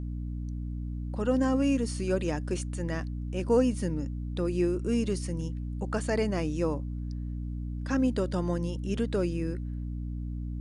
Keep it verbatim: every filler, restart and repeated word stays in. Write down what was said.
コロナウイルスより悪質なエゴイズムというウイルスに侵されないよう、神と共にいるという